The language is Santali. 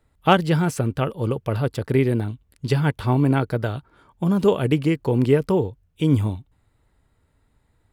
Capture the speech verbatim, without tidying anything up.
ᱟᱨ ᱡᱟᱦᱟᱸ ᱥᱟᱱᱛᱟᱲ ᱚᱞᱚᱜ ᱯᱟᱲᱦᱟᱣ ᱪᱟᱠᱨᱤ ᱨᱮᱱᱟᱜ ᱡᱟᱦᱟᱸ ᱴᱷᱟᱣ ᱢᱮᱱᱟᱜ ᱟᱠᱟᱫᱟ ᱚᱱᱟ ᱫᱚ ᱟᱹᱰᱤ ᱜᱮ ᱠᱚᱢ ᱜᱮᱭᱟ ᱛᱚ᱾ ᱤᱧ ᱦᱚᱸ